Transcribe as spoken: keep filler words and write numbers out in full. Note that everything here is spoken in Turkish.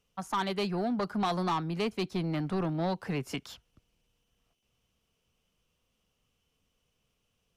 Hastanede yoğun bakıma alınan milletvekilinin durumu kritik.